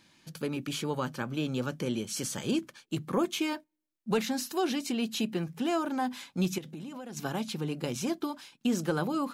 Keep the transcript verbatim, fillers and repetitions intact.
жертвами пищевого отравления в отеле «Сисаид» и прочее, большинство жителей Чиппинг-Клеорна нетерпеливо разворачивали газету и с головой уходили